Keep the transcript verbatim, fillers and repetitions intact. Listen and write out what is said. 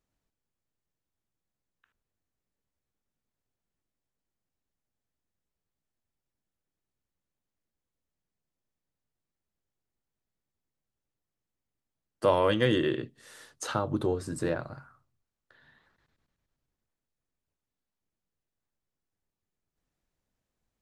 哦，应该也差不多是这样啊。